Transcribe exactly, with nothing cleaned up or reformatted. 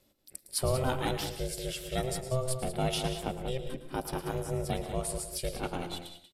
Zone einschließlich Flensburgs bei Deutschland verblieb, hatte Hansen sein großes Ziel erreicht.